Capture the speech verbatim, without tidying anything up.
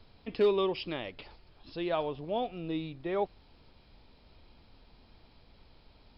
into a little snag. See, I was wanting the Delco